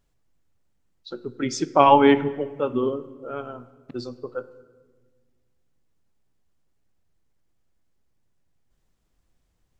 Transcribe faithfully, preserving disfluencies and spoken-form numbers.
Só que o principal mesmo, o computador, é visão de qualquer.